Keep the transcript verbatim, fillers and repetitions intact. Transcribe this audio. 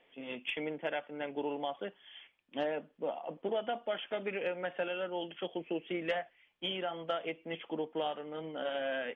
e, kimin tərəfindən qurulması. E, burada başqa bir e, məsələlər oldu ki, xüsusilə İranda etnik qruplarının e,